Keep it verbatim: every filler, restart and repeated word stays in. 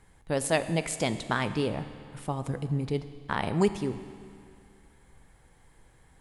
To a certain extent, my dear, her father admitted. I am with you.